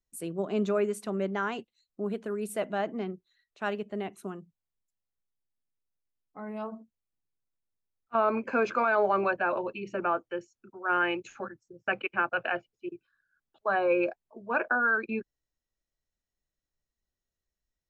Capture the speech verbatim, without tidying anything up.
See, we'll enjoy this till midnight. We'll hit the reset button and try to get the next one. Ariel? Um, Coach, going along with that, what you said about this grind towards the second half of S E C play, what are you